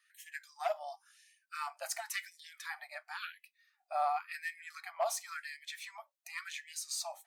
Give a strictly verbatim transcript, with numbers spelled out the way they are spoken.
critical level, um, that's going to take a long time to get back. Uh, and then when you look at muscular damage, if you damage your muscles so